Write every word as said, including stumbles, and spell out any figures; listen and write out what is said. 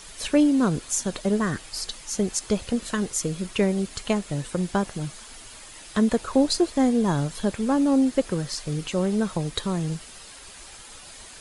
Three months had elapsed since Dick and Fancy had journeyed together from Budmouth, and the course of their love had run on vigorously during the whole time.